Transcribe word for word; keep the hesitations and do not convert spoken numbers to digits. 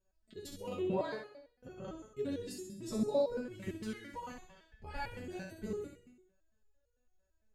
There's one way. Uh, you know, there's, there's a lot that you can do by, by having that ability.